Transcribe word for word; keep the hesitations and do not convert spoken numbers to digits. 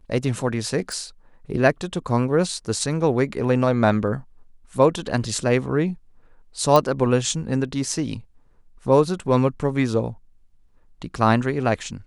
eighteen forty-six, elected to Congress, the single Whig Illinois member, voted anti-slavery, sought abolition in the D C, voted Wilmot Proviso, declined re-election.